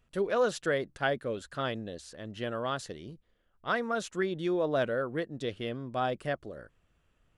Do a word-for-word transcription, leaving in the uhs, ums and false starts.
To illustrate Tycho's kindness and generosity, I must read you a letter written to him by Kepler.